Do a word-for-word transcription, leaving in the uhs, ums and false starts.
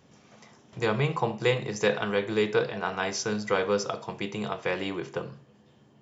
their main complaint is that unregulated and unlicensed drivers are competing unfairly with them